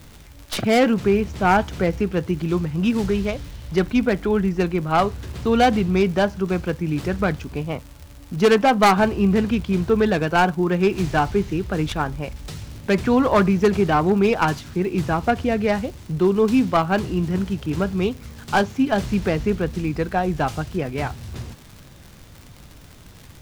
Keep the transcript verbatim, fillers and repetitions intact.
छह रुपए साठ पैसे प्रति किलो महंगी हो गई है, जबकि पेट्रोल डीजल के भाव सोलह दिन में दस रुपए प्रति लीटर बढ़ चुके हैं। जनता वाहन ईंधन की कीमतों में लगातार हो रहे इजाफे से परेशान है। पेट्रोल और डीजल के दामों में आज फिर इजाफा किया गया है। दोनों ही वाहन ईंधन की कीमत में अस्सी अस्सी पैसे प्रति लीटर का इजाफा किया गया।